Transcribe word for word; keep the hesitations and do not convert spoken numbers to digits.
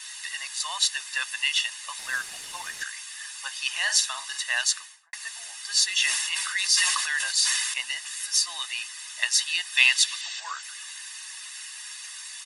an exhaustive definition of lyrical poetry, but he has found the task of practical decision increase in clearness and in facility as he advanced with the work.